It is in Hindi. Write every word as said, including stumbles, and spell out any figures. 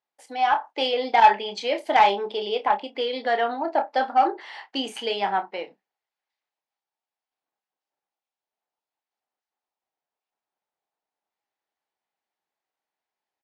इसमें आप तेल डाल दीजिए फ्राइंग के लिए, ताकि तेल गर्म हो तब तक हम पीस ले यहाँ पे।